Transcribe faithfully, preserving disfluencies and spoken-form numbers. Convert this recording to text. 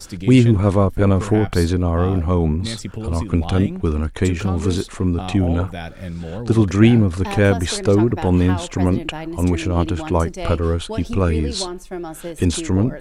We who have our pianofortes in our own homes and are content with an occasional visit from the tuner, little dream of the care bestowed upon the instrument on which an artist like Paderewski plays. Instrument